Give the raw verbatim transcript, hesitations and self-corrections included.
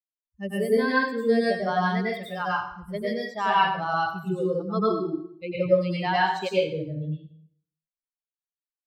ꯐꯖꯅ ꯆꯨꯅꯗꯕ ꯅꯠꯇ꯭ꯔꯒ ꯐꯖꯅ ꯆꯥꯗꯕ ꯐꯤꯖꯣꯜ ꯑꯃꯕꯨ ꯀꯩꯗꯧꯉꯩꯗ ꯁꯦꯠꯂꯣꯏꯗꯕꯅꯤ꯫